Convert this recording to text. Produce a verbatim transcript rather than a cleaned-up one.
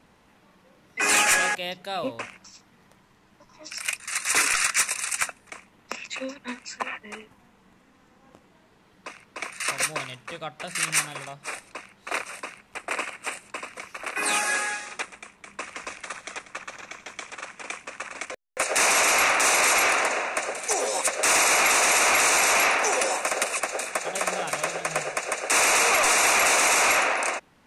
Kau. Kamu net kata sih mana lo?